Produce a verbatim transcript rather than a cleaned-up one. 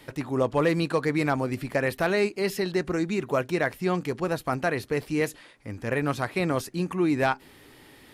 El artículo polémico que viene a modificar esta ley es el de prohibir cualquier acción que pueda espantar especies en terrenos ajenos, incluida